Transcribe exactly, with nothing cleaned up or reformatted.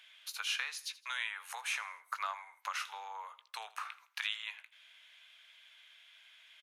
сто шесть. Ну и, в общем, к нам пошло топ три